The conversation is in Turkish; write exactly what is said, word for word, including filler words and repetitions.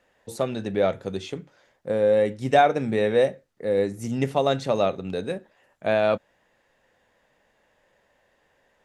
olsam dedi bir arkadaşım. Ee, giderdim bir eve, e, zilini falan çalardım dedi. Ee,